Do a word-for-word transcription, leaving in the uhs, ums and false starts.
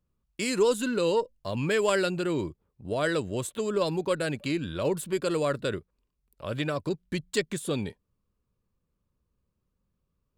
ఈ రోజుల్లో అమ్మేవాళ్ళందరూ వాళ్ళ వస్తువులు అమ్ముకోడానికి లౌడ్ స్పీకర్లు వాడతారు, అది నాకు పిచ్చెక్కిస్తోంది.